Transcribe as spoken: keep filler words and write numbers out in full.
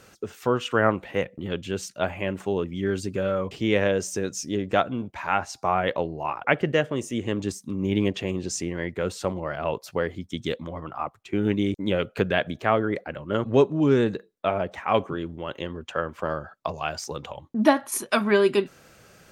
a first round pick, you know, just a handful of years ago. He has since you know, gotten passed by a lot. I could definitely see him just needing a change of scenery, go somewhere else where he could get more of an opportunity. You know, could that be Calgary? I don't know. What would uh, Calgary want in return for Elias Lindholm? That's a really good